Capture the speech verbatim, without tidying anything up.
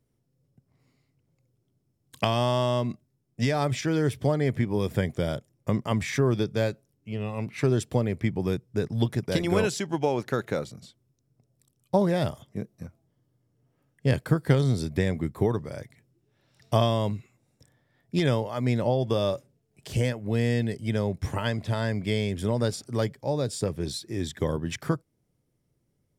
Um, yeah, I'm sure there's plenty of people that think that. I'm, I'm sure that that, you know, I'm sure there's plenty of people that, that look at that. Can you go, win a Super Bowl with Kirk Cousins? Oh, yeah. Yeah. Yeah, yeah Kirk Cousins is a damn good quarterback. Um, you know, I mean, all the can't win, you know, primetime games and all that's like all that stuff is is garbage. Kirk